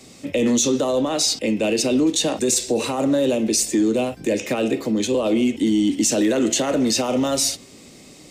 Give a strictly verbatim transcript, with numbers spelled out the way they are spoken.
en un soldado más, en dar esa lucha, despojarme de la investidura de alcalde como hizo David y, y salir a luchar. Mis armas